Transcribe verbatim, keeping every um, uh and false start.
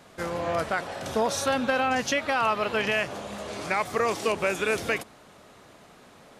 Jo, tak to jsem teda nečekal, protože naprosto bez respektu.